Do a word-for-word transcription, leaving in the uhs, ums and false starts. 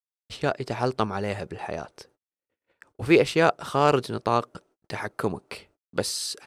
أشياء يتحلطم عليها بالحياة، وفي أشياء خارج نطاق تحكمك، بس